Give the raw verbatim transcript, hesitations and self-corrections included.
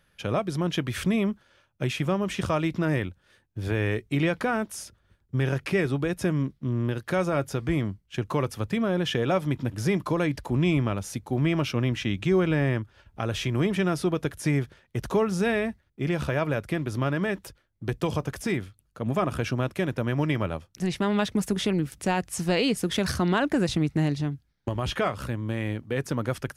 הממשלה, בזמן שבפנים הישיבה ממשיכה להתנהל. ואיליה כץ מרכז, הוא בעצם מרכז העצבים של כל הצוותים האלה, שאליו מתנקזים כל העדכונים על הסיכומים השונים שהגיעו אליהם, על השינויים שנעשו בתקציב. את כל זה איליה חייב לעדכן בזמן אמת בתוך התקציב. כמובן, אחרי שהוא מעדכן את הממונים עליו. זה נשמע ממש כמו סוג של מבצע צבאי, סוג של חמל כזה שמתנהל שם. ממש כך. הם, בעצם אגף